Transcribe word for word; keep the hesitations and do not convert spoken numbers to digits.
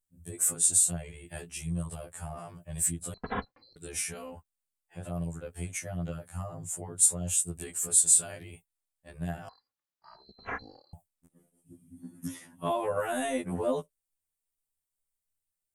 bigfoot society at gmail dot com. And if you'd like this show, head on over to patreon.com forward slash the Bigfoot Society. And now, all right, well.